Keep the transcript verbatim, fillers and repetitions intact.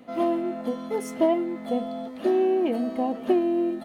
Gente, os gente, quien,